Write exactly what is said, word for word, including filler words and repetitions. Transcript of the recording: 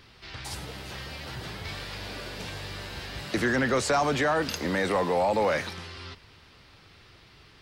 If you're going to go salvage yard, you may as well go all the way.